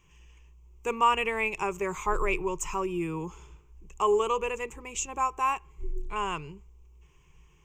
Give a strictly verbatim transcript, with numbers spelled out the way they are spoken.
The monitoring of their heart rate will tell you a little bit of information about that. Um,